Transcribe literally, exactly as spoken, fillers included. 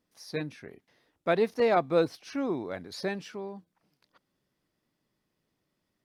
century. But if they are both true and essential,